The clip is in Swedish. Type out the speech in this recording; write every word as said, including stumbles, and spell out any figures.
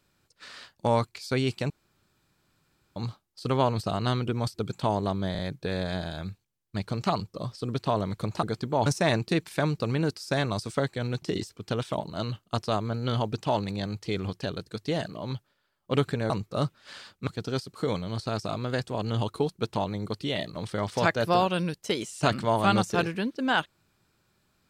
Och så gick inte de. Så då var de så här, nej men du måste betala med, med kontanter. Så du betalar med kontanter tillbaka. Men sen typ femton minuter senare så fick jag en notis på telefonen. Att så här, men nu har betalningen till hotellet gått igenom. Och då kunde jag inte åka till receptionen och säga så här, men vet du vad, nu har kortbetalningen gått igenom. För jag har fått tack ett, vare notis. Tack vare för annars notis. Hade du inte märkt.